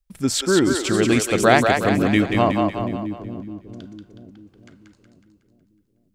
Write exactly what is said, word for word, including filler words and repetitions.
the screws to release the bracket from the new pump.